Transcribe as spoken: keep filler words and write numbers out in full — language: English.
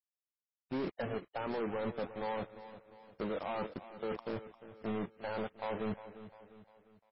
He and his family went up north to the Arctic Circle to meet Santa Claus.